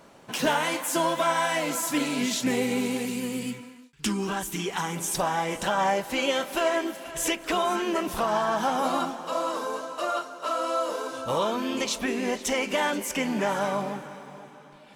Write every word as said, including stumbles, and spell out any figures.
Kleid so weiß wie Schnee. Du warst die eins, zwei, drei, vier, fünf Sekundenfrau. Und ich spürte ganz genau,